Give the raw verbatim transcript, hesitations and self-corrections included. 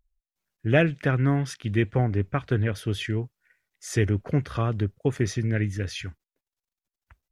L'alternance qui dépend des partenaires sociaux, c'est le contrat de professionnalisation.